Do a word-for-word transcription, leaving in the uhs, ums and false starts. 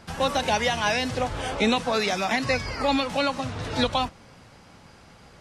Cosas que habían adentro y no podían. La gente, como, con lo, lo,